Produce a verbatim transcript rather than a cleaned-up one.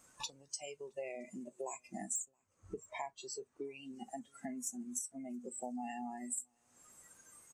On the table there in the blackness, with patches of green and crimson swimming before my eyes.